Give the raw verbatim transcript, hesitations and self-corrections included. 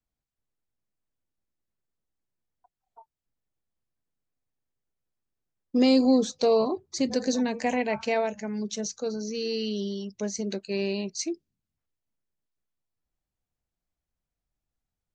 Me gustó, siento que es una carrera que abarca muchas cosas y pues siento que sí.